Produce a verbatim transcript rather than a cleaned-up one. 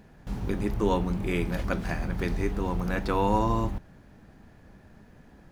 เป็นที่ตัวมึงเองแหละปัญหาเป็นที่ตัวมึงนะโจ๊ก